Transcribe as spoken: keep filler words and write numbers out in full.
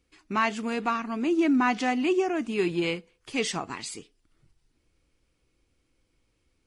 مجموعه برنامه مجله رادیویی کشاورزی.